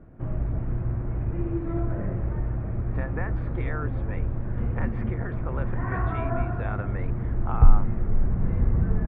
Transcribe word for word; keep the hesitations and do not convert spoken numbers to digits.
And that scares me. That scares the living bejeebies out of me. Uh,